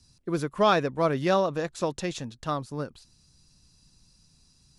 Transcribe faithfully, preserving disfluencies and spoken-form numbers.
It was a cry that brought a yell of exultation to Tom's lips.